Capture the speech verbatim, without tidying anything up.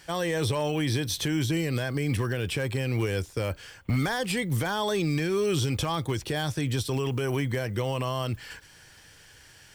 Valley, as always, it's Tuesday, and that means we're going to check in with uh, Magic Valley News and talk with Kathy just a little bit we've got going on.